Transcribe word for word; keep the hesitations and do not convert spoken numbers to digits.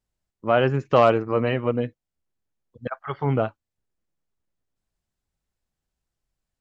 Várias histórias, vou nem, vou nem, vou nem aprofundar.